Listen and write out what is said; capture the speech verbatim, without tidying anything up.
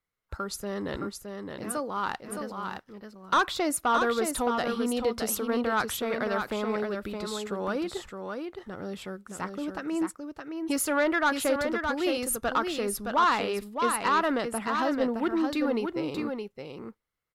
person and person and it's yeah. a lot it's it a lot it is a lot Akshay's father Akshay's was told father that he needed to surrender Akshay or their family would be destroyed destroyed not really sure exactly really what that means exactly what that means he surrendered Akshay to the police, but Akshay's wife is adamant that her husband wouldn't do anything do anything